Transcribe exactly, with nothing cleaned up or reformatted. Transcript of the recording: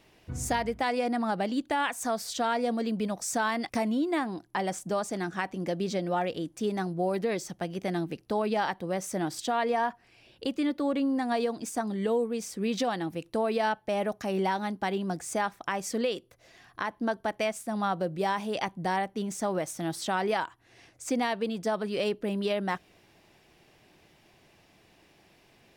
Sa detalye ng mga balita, sa Australia muling binuksan kaninang alas dose ng hating gabi January eighteen ang border sa pagitan ng Victoria at Western Australia. Itinuturing na ngayong isang low-risk region ang Victoria pero kailangan pa rin mag-self-isolate at magpa-test ng mga babiyahe at darating sa Western Australia. Sinabi ni W A Premier Mac